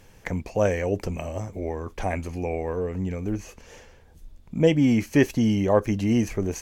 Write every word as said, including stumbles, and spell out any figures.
can play Ultima or Times of Lore. And, you know, there's maybe fifty R P Gs for this